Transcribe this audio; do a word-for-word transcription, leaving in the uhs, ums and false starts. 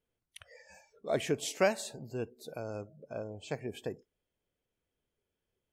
I should stress that uh, uh, Secretary of State